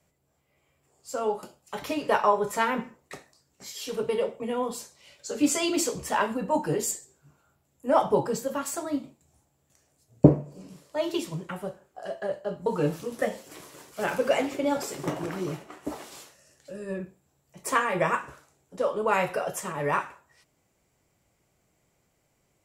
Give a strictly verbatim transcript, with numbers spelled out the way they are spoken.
So I keep that all the time. Shove a bit up my nose. So if you see me sometimes with buggers, not buggers, the Vaseline. Ladies wouldn't have a, a, a bugger, would they? Right, have I got anything else in there here? Um, a tie wrap. I don't know why I've got a tie wrap.